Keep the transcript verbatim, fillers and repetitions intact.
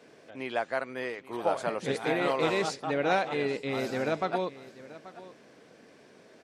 ni la carne cruda. O sea, los eres, eres, de verdad, eh, eh, de verdad, Paco...